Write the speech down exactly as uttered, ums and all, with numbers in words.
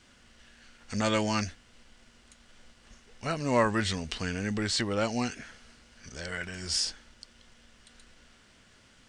Another one. What happened to our original plane? Anybody see where that went? There it is.